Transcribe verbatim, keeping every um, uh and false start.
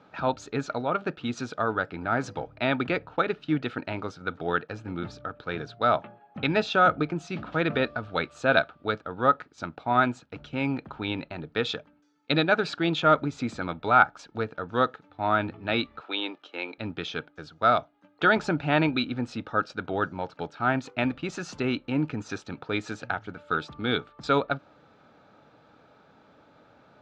helps is a lot of the pieces are recognizable, and we get quite a few different angles of the board as the moves are played as well. In this shot, we can see quite a bit of white setup, with a rook, some pawns, a king, queen, and a bishop. In another screenshot, we see some of black's, with a rook, pawn, knight, queen, king, and bishop as well. During some panning, we even see parts of the board multiple times, and the pieces stay in consistent places after the first move. So a